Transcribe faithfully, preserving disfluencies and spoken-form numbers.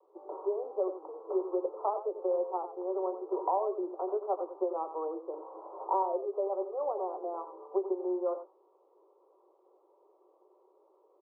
James O'Keefe is with Project Veritas, and they're the ones who do all of these undercover sting operations. Uh, they have a new one out now with the New York